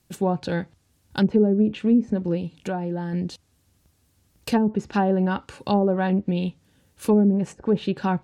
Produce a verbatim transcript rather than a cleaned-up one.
of water until I reach reasonably dry land. Kelp is piling up all around me, forming a squishy carpet